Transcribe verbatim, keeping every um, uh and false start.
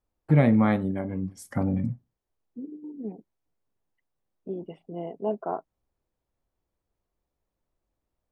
くらい前になるんですかね。うん、いいですね。なんか、